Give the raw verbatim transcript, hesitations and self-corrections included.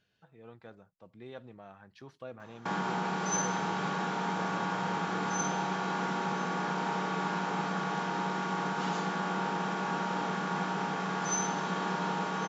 هي لون كذا. طب ليه يا ابني؟ ما هنشوف. طيب هنعمل